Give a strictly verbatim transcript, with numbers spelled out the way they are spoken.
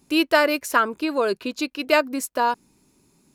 ती तारीख सामकी वळखीची कित्याक दिसता?